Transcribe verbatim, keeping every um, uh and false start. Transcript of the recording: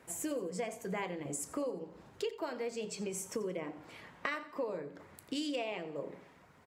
Su, já estudaram na school que quando a gente mistura a cor yellow